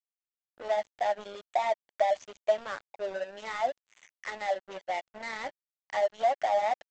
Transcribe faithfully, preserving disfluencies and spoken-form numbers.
L'estabilitat del sistema colonial en el virregnat havia quedat